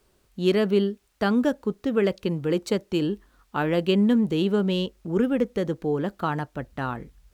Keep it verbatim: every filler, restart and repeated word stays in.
இரவில் தங்கக் குத்துவிளக்கின் வெளிச்சத்தில் அழகென்னும் தெய்வமே உருவெடுத்தது போலக் காணப்பட்டாள்.